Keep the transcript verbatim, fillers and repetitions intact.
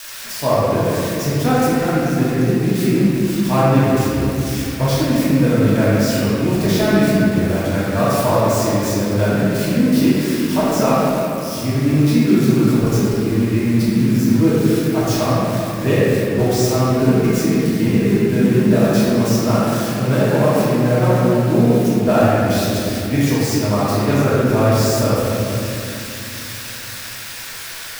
Sağda tekrar tekrar izlediğinde bir film haline getiriyor. Başka bir filmden önce gelmesi çok muhteşem bir film diyorlar. Yani Godfather serisine önemli bir film ki hatta yirminci yüzyılı kapatıp yirmi birinci yüzyılı açan ve doksanları bitirip yeni bir dönemde açılmasına önemli olan filmlerden olduğu iddia edilmiştir. Birçok sinemacı, yazarı, tarihçisi tarafından.